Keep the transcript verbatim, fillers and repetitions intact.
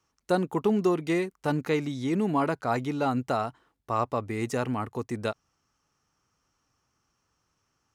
ತನ್ ಕುಟುಂಬ್ದೋರ್ಗೆ ತನ್ ಕೈಲಿ ಏನೂ ಮಾಡಕ್ ಆಗಿಲ್ಲ ಅಂತ ಪಾಪ ಬೇಜಾರ್ ಮಾಡ್ಕೊತಿದ್ದ.